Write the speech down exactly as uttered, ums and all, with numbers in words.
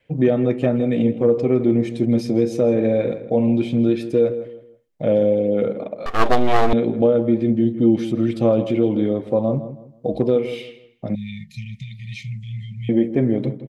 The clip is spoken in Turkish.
Bir anda kendini imparatora dönüştürmesi vesaire. Onun dışında işte eee, adam yani bayağı bildiğim büyük bir uyuşturucu taciri oluyor falan. O kadar hani karakter gelişimini ben görmeyi beklemiyordum.